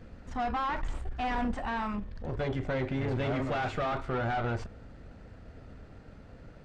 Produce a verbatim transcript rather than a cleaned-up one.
Toybox, and um, well, thank you, Frankie, and thank you, Flash Rock, for having us.